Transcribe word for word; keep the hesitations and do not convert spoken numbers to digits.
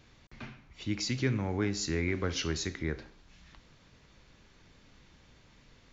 фиксики новые серии большой секрет